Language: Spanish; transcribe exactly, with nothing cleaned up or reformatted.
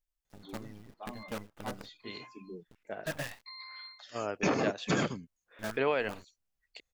Sí. Ah, pero, ya, pero bueno,